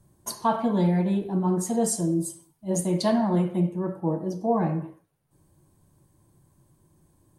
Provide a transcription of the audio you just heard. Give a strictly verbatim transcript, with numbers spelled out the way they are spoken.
popularity among citizens as they generally think the report is boring.